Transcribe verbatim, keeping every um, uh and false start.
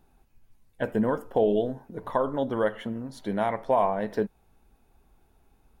At the North Pole, the cardinal directions do not apply to